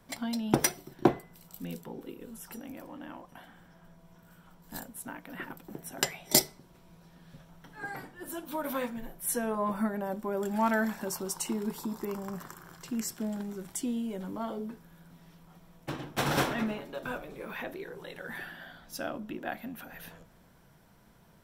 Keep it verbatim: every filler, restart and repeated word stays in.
tiny maple leaves. Can I get one out? That's not gonna happen, sorry. Alright, it's in four to five minutes, so we're gonna add boiling water. This was two heaping teaspoons of tea in a mug. I may end up having to go heavier later, so be back in five.